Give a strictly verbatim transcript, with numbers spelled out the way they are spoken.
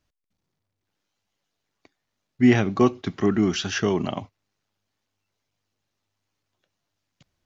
We have got to produce a show now.